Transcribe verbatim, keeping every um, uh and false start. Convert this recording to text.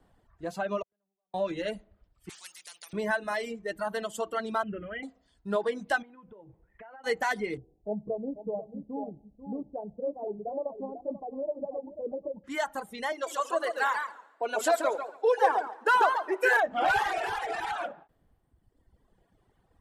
Ya sabemos lo que nos jugamos hoy, ¿eh? Cincuenta y tantas mil almas ahí detrás de nosotros animándonos, ¿eh? noventa minutos, cada detalle, compromiso, actitud, lucha, entrega, y miramos a los compañeros y damos un metro en pie hasta el final y nosotros detrás. Por nosotros, una, dos y tres.